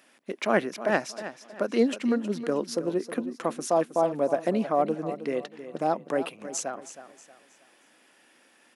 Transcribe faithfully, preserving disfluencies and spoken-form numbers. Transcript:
It tried its best, but the instrument was built so that it couldn't prophesy fine weather any harder than it did without breaking itself.